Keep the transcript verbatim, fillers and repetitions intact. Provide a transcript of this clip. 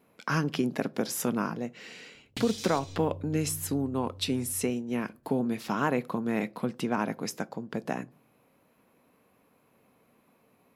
anche interpersonale. Purtroppo nessuno ci insegna come fare, come coltivare questa competenza.